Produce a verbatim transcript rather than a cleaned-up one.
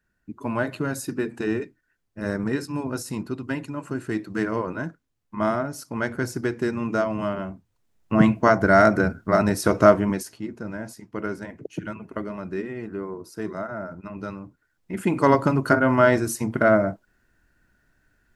E como é que o S B T, é, mesmo assim, tudo bem que não foi feito B O, né? Mas como é que o S B T não dá uma, uma enquadrada lá nesse Otávio Mesquita, né? Assim, por exemplo, tirando o programa dele, ou sei lá, não dando. Enfim, colocando o cara mais assim para